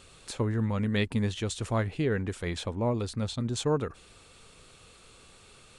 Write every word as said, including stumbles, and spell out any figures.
So your money making is justified here in the face of lawlessness and disorder.